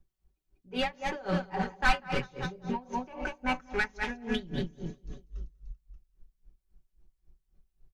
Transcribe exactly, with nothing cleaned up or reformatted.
They are served as side dishes in most Tex-Mex restaurant menus.